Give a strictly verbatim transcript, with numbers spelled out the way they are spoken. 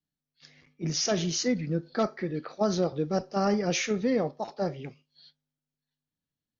Il s'agissait d'une coque de croiseur de bataille achevée en porte-avions.